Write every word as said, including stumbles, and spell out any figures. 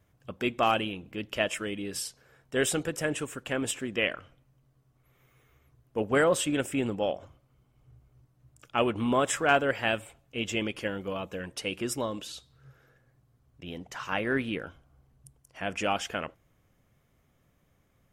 a big body and good catch radius. There's some potential for chemistry there. But where else are you going to feed him the ball? I would much rather have A J. McCarron go out there and take his lumps the entire year. Have Josh kind of